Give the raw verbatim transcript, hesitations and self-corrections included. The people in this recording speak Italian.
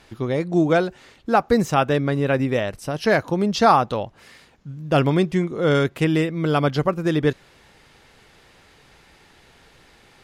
che è Google, l'ha pensata in maniera diversa, cioè ha cominciato dal momento in, eh, che le, la maggior parte delle persone